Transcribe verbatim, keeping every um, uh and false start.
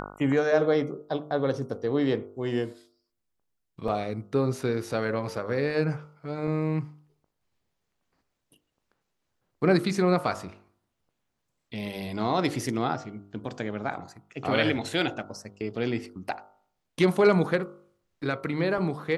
Sirvió de algo ahí, algo la citate. Muy bien, muy bien. Va, entonces, a ver, vamos a ver. Um, ¿una difícil o una fácil? Eh, no, difícil no va, si no importa que perdamos. Hay que a ponerle ver. emoción a esta cosa, hay que ponerle dificultad. ¿Quién fue la mujer, la primera mujer